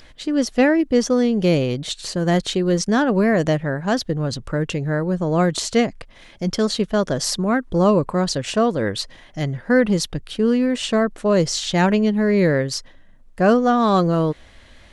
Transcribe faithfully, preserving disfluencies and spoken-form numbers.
She was very busily engaged, so that she was not aware that her husband was approaching her with a large stick, until she felt a smart blow across her shoulders and heard his peculiar sharp voice shouting in her ears, "Go long, old..."